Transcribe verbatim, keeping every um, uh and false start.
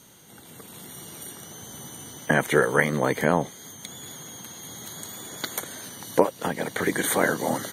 after it rained like hell. But I got a pretty good fire going.